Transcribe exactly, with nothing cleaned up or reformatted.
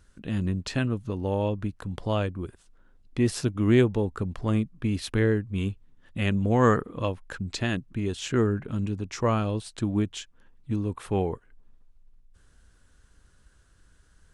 and intent of the law be complied with. Disagreeable complaint be spared me, and more of content be assured under the trials to which you look forward.